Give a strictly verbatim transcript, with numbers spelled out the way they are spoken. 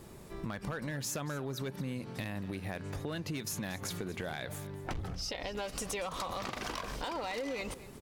My partner, Summer, was with me, and we had plenty of snacks for the drive. Sure, I'd love to do a haul. Oh, I didn't even